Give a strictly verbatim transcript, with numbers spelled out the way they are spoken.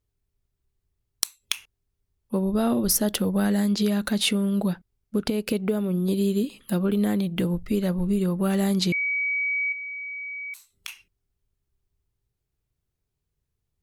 Obubaawo busatu obwa langi ya kacungwa buteekeddwa mu nnyiriri nga bulinaanidde obupiira bubiri obwa langi